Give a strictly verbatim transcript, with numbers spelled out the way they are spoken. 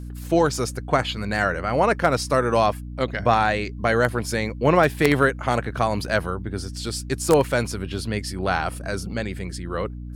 force us to question the narrative. I want to kind of start it off okay. by by referencing one of my favorite Hanukkah columns ever, because it's just it's so offensive it just makes you laugh, as many things he wrote.